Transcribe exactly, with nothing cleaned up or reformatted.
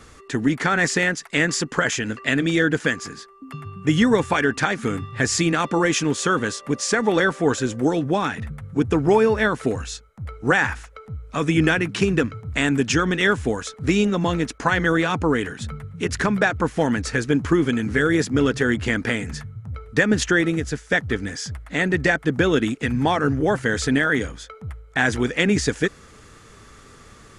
to reconnaissance and suppression of enemy air defenses. The Eurofighter Typhoon has seen operational service with several air forces worldwide, with the Royal Air Force, R A F, of the United Kingdom, and the German Air Force being among its primary operators. Its combat performance has been proven in various military campaigns, demonstrating its effectiveness and adaptability in modern warfare scenarios. As with any sophisticated